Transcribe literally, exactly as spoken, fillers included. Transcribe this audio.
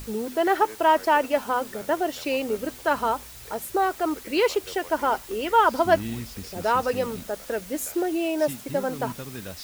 नूतनः प्राचार्यः गतवर्षे निवृत्तः अस्माकं प्रियशिक्षकः एव अभवत्। तदा वयं तत्र विस्मयेन स्थितवन्तः।